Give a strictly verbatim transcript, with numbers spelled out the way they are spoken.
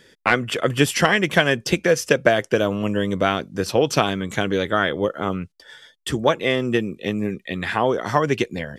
I'm I'm just trying to kind of take that step back that I'm wondering about this whole time and kind of be like, all right, where, um, to what end and and and how how are they getting there?